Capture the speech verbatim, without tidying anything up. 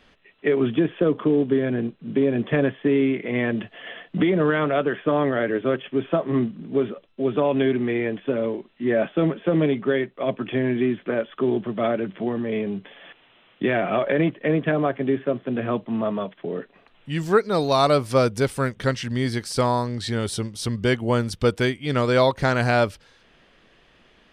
it was just so cool being in being in Tennessee and being around other songwriters, which was something was was all new to me. And so, yeah, so so many great opportunities that school provided for me. And yeah, any anytime I can do something to help them, I'm up for it. You've written a lot of uh, different country music songs, you know, some some big ones, but they, you know, they all kind of have